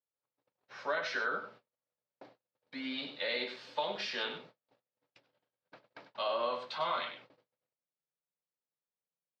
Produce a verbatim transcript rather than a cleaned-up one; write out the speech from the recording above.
pressure be a function of time?